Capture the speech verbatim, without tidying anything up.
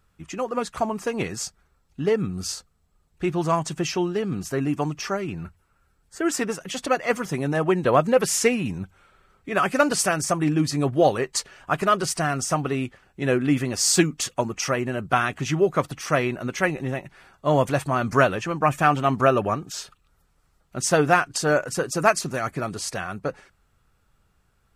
Do you know what the most common thing is? Limbs. People's artificial limbs they leave on the train. Seriously, there's just about everything in their window. I've never seen... You know, I can understand somebody losing a wallet. I can understand somebody, you know, leaving a suit on the train in a bag, because you walk off the train and the train and you think, oh, I've left my umbrella. Do you remember I found an umbrella once? And so that, uh, so, so that's the thing I can understand. But